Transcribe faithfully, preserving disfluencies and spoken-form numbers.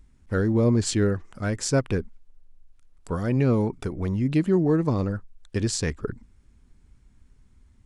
Very well, monsieur, I accept it, for I know that when you give your word of honor, it is sacred.